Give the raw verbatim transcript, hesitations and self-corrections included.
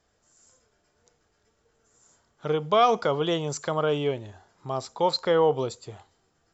рыбалка в ленинском районе московской области